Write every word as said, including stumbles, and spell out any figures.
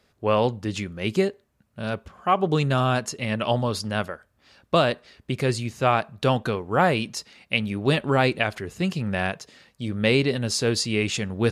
Well, did you make it? Uh, probably not, and almost never. But because you thought don't go right, and you went right after thinking that, you made an association with